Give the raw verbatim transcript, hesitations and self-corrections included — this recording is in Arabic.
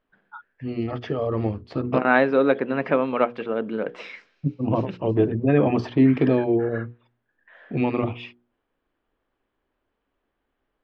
مم، رحتش الأهرامات تصدق؟ وانا عايز اقول لك ان انا كمان ما روحتش لغايه دلوقتي. يا نهار أبيض، إزاي نبقى مصريين كده و... وما نروحش؟